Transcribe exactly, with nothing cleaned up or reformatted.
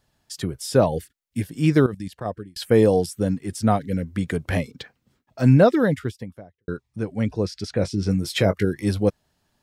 to itself. If either of these properties fails, then it's not going to be good paint. Another interesting factor that Winkless discusses in this chapter is what